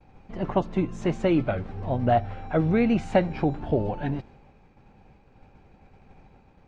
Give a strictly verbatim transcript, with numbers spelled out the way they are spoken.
across to Sasebo on there, a really central port, and it's